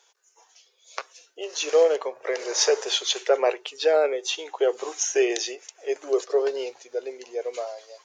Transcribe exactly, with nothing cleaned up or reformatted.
Il girone comprende sette società marchigiane, cinque abruzzesi e due provenienti dall'Emilia-Romagna.